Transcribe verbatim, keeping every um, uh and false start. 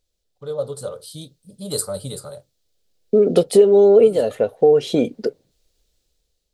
これはどっちだろう。ひ、いいですかね、ひですかね。うん、どっちでもいいんじゃないですか。コーヒー。ど